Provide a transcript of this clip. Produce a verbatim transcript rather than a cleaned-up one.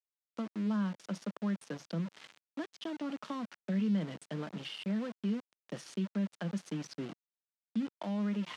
but lacks a support system, let's jump on a call for thirty minutes and let me share with you the secrets of a C-suite. You already